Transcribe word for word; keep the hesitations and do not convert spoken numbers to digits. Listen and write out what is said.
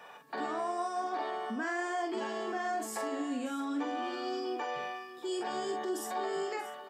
止まりますように君と好きな